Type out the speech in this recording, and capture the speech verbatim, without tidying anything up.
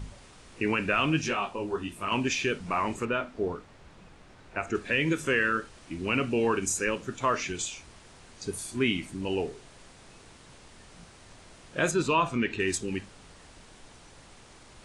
He went down to Joppa, where he found a ship bound for that port. After paying the fare, he went aboard and sailed for Tarshish to flee from the Lord. As is often the case when we